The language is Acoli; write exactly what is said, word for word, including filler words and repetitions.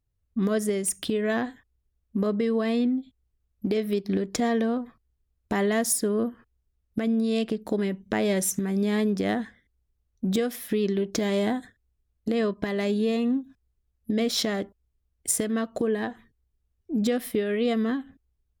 Moses Kira, Bobi Wine, David Lutalo, Palazzo ma nyinge kikume Pius Manyanja, Geoffrey Lutaya, Leo Palayeng, Meshack Semakula, Geoffrey Oriema,